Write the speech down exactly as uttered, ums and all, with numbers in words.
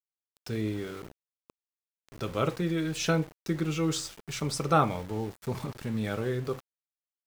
Tai dabar tai šiandien tik grįžau iš, iš Amsterdamo, buvau filmo premjerai